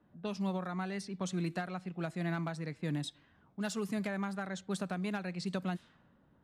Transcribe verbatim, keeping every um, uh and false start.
dos nuevos ramales y posibilitar la circulación en ambas direcciones. Una solución que además da respuesta también al requisito planteado